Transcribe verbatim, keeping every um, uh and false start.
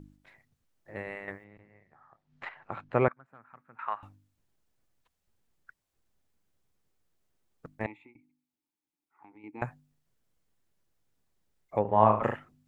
آه، اختار لك مثلا حرف الحاء. ماشي. حميدة. عمر.